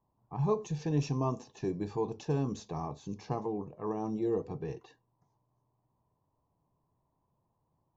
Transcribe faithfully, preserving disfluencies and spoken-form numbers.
I hope to finish a month or two before the term starts and travel around Europe a bit.